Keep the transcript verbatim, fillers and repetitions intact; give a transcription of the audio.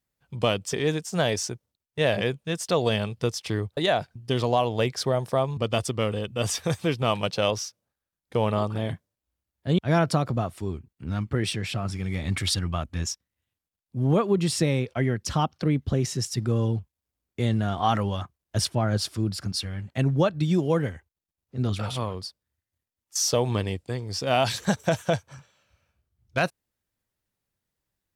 but it it's nice. It yeah, it it's still land, that's true. Yeah, there's a lot of lakes where I'm from, but that's about it. That's there's not much else going on Okay. there. And I gotta talk about food, and I'm pretty sure Sean's gonna get interested about this. What would you say are your top three places to go in uh, Ottawa as far as food is concerned? And what do you order in those Oh, restaurants? so many things. Uh, That's